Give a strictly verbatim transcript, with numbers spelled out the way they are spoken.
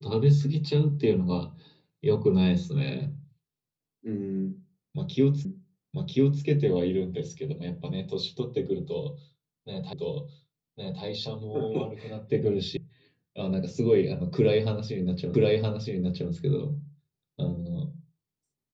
食べ過ぎちゃうっていうのが良くないですね。うん。まあ、気をつ、まあ、気をつけてはいるんですけども、やっぱね、年取ってくると、ね、たと、ね、代謝も悪くなってくるし、あ、なんかすごいあの暗い話になっちゃう、暗い話になっちゃうんですけど、あの、